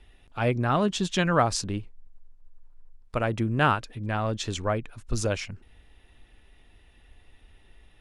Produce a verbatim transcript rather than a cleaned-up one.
I acknowledge his generosity, but I do not acknowledge his right of possession.